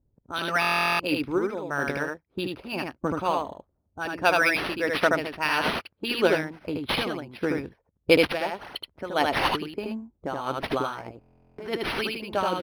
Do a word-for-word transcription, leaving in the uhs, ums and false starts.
Unraveling a brutal murder he can't recall. Uncovering secrets from his past, he learns a chilling truth. It's best to let sleeping dogs lie. Visit sleeping dogs